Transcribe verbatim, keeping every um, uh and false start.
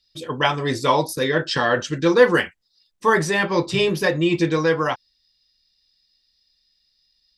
around the results they are charged with delivering. For example, teams that need to deliver